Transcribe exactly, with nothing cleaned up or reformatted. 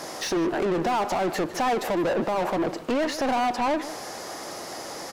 Dus inderdaad uit de tijd van de bouw van het eerste raadhuis